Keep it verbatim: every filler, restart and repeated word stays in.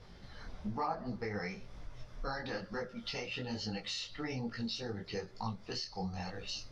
Roddenberry earned a reputation as an extreme conservative on fiscal matters.